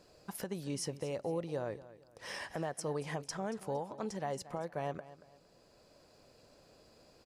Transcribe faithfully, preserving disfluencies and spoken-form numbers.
for the use of their audio. And that's all we have time for on today's program.